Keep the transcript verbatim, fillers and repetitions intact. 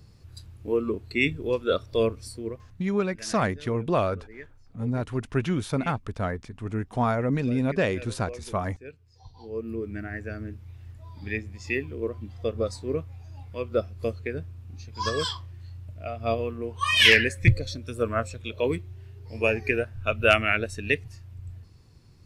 واقول له اوكي وابدا اختار الصورة. You will excite your blood and that would produce an appetite. It would require a million a day to satisfy. واقول له ان انا عايز اعمل بليس دي سيل واروح مختار بقى الصورة وابدا احطها كده بالشكل دوت. هقول له رياليستيك عشان تظهر معايا بشكل قوي، وبعد كده هبدا اعمل عليها سيلكت